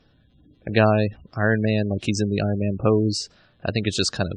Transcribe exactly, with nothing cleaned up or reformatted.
a guy, Iron Man, like he's in the Iron Man pose. I think it's just kind of